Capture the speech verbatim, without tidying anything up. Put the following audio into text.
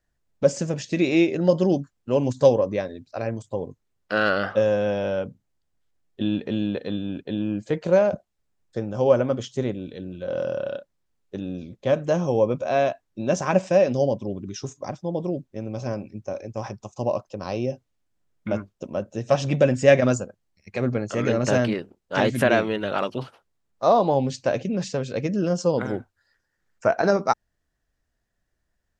بس فبشتري ايه المضروب اللي هو المستورد، يعني اللي بيتقال عليه مستورد. اه. آه ال ال ال الفكره في ان هو لما بيشتري ال ال آه، الكارت ده، هو بيبقى الناس عارفه ان هو مضروب، اللي بيشوف عارف ان هو مضروب. يعني مثلا انت انت واحد انت في طبقه اجتماعيه، ما مم. ت- ما تنفعش تجيب بالنسياجه مثلا. يعني كامل بالنسياجه أما ده انت مثلا اكيد ألف هيتسرق جنيه. منك على طول. اه، ما هو مش اكيد، مش مش اكيد اللي الناس هو مضروب. آه. فانا ببقى